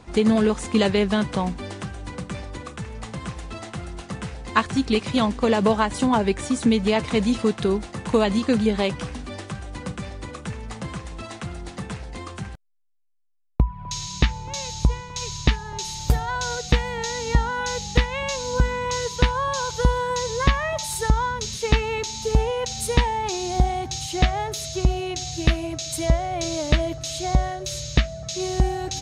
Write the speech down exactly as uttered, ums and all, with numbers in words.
Ténon lorsqu'il avait vingt ans. Article écrit en collaboration avec six médias Crédit Photo, Coadic Guirec.